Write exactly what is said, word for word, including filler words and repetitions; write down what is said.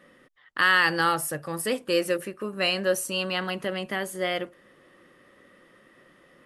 Ah, nossa, com certeza. Eu fico vendo assim, a minha mãe também tá zero